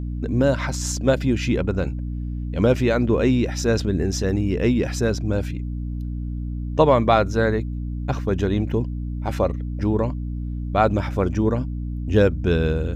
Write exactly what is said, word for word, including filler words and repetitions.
ما حس، ما فيه شيء أبدا، يعني ما في عنده أي إحساس بالإنسانية، أي إحساس ما فيه. طبعا بعد ذلك أخفى جريمته، حفر جورة. بعد ما حفر جورة جاب